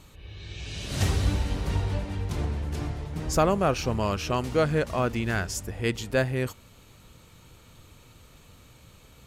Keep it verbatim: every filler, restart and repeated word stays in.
سلام بر شما. شامگاه آدینه است. هجده